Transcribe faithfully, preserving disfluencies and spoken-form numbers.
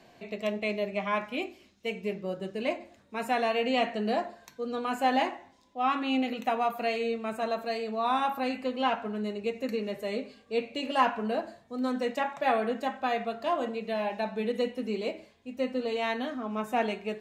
ಕಂಟೈನರ್ಗೆ ಹಾಕಿ ತೆಗೆದಿಡ್ಬೋದು ತುಲೆ masala ready ಆತಂಡು ಒಂದು ಮಸಾಲೆ ವಾ ಮೀನುಗಳು ತವಾ ಫ್ರೈ ಮಸಾಲ ಫ್ರೈ ವಾ ಫ್ರೈಕ್ಗಳ ಹಾಕೊಂಡು ನಿನಗೆ ಎತ್ತದಿಂಡೆ ಸೈ ಎಟ್ಟಿಗಳ ಹಾಕೊಂಡು ಒಂದೊಂದು ಚಪ್ಪೆ ಅವಡು ಚಪ್ಪ ಇಬ್ಬಕ್ಕ ಒಂದು ಡಬ್ಬಿಡು ತೆತ್ತದಿಲೆ ಇತ್ತೆತ್ತುಲೆ ಯಾನು ಮಸಾಲೆಗೆ